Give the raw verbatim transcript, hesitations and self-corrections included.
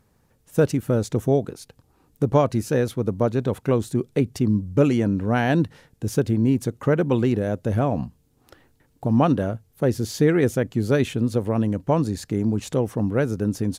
thirty-first of August. The party says with a budget of close to eighteen billion rand, the city needs a credible leader at the helm. Kwamanda faces serious accusations of running a Ponzi scheme which stole from residents in